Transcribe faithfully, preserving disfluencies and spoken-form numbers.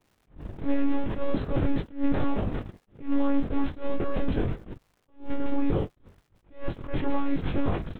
Manual telescope steering column, inline four-cylinder engine, aluminum wheel, gas pressurized shocks.